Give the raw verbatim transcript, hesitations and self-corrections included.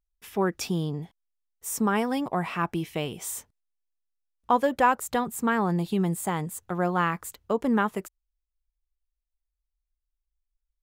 fourteen. Smiling or happy face. Although dogs don't smile in the human sense, a relaxed, open mouth expression